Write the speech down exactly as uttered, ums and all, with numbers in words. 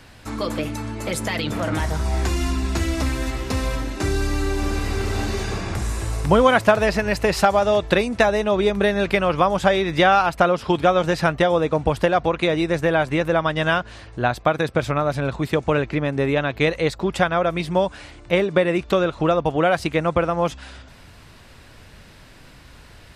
COPE. Estar informado. Muy buenas tardes en este sábado treinta de noviembre, en el que nos vamos a ir ya hasta los juzgados de Santiago de Compostela, porque allí desde las diez de la mañana las partes personadas en el juicio por el crimen de Diana Quer escuchan ahora mismo el veredicto del jurado popular, así que no perdamos